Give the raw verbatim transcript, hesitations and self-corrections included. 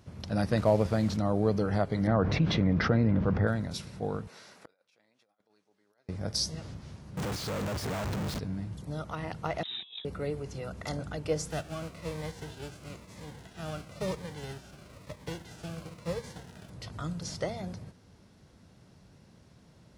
And I think all the things in our world that are happening now are teaching and training and preparing us for, for that change. And I believe we'll be ready. That's, yep. that's, uh, that's the optimist in me. No, I, I absolutely agree with you. And I guess that one key message is the, how important it is for each single person to understand